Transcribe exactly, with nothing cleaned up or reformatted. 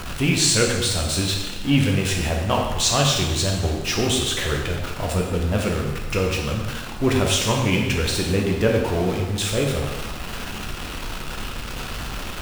These circumstances, even if he had not precisely resembled Chaucer's character of a benevolent clergyman, would have strongly interested Lady Delacour in his favour.